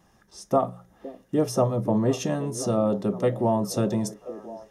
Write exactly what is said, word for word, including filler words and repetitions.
Start. You have some informations, uh, the background settings.